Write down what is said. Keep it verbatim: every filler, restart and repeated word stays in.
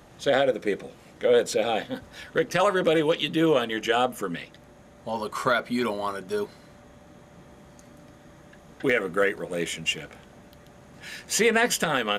Say hi to the people. Go ahead, say hi. Rick, tell everybody what you do on your job for me. All the crap you don't want to do. We have a great relationship. See you next time on